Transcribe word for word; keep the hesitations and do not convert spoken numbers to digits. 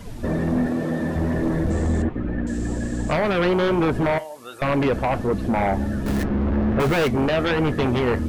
I want to rename this mall the Zombie Apocalypse Mall. There's like never anything here.